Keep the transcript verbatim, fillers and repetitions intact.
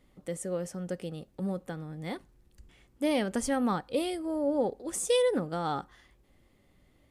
ってすごいその時に思ったのね。で私はまあ英語を教えるのが